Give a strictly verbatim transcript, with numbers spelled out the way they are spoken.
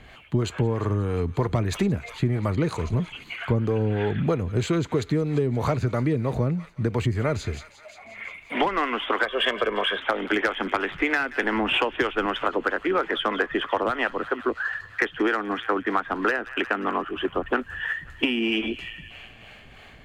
pues por, por Palestina, sin ir más lejos, ¿no? Cuando, bueno, eso es cuestión de mojarse también, ¿no, Juan? De posicionarse. Bueno, en nuestro caso siempre hemos estado implicados en Palestina. Tenemos socios de nuestra cooperativa, que son de Cisjordania, por ejemplo, que estuvieron en nuestra última asamblea explicándonos su situación. Y